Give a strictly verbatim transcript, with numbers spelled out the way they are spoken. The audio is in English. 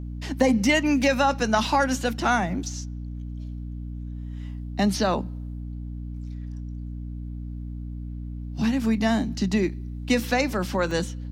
They didn't give up in the hardest of times. And so, what have we done to do? Give favor for this